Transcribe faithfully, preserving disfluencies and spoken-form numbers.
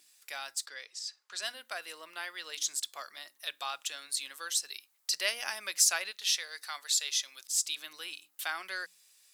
God's Grace, presented by the Alumni Relations Department at Bob Jones University. Today I am excited to share a conversation with Stephen Lee, founder